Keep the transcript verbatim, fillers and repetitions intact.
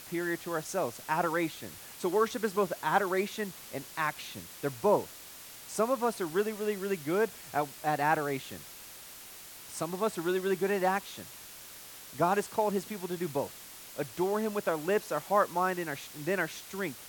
superior to ourselves. Adoration. So worship is both adoration and action. They're both. Some of us are really, really, really good at, at adoration. Some of us are really, really good at action. God has called his people to do both. Adore him with our lips, our heart, mind, and, our, and then our strength